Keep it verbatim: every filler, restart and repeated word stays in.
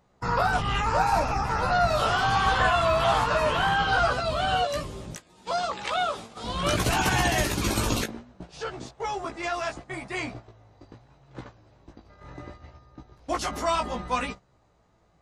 Shouldn't screw with the L S P D! What's your problem, buddy?